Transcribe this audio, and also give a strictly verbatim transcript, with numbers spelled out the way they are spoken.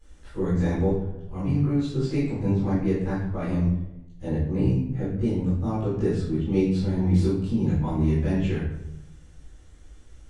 For example, Armin Gross's Stapletons might be attacked by him, and it may have been the thought of this which made Sir Henry so keen upon the adventure.